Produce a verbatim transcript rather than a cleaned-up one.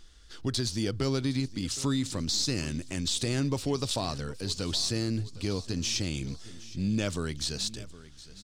which is the ability to be free from sin and stand before the Father as though sin, guilt, and shame never existed.